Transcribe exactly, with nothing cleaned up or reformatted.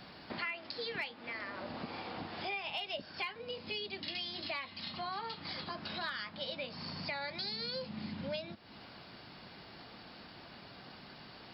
Foreign Key right now. It is seventy-three degrees at four o'clock. It is sunny, windy.